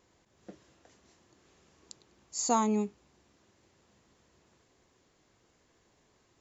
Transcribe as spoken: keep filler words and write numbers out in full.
саню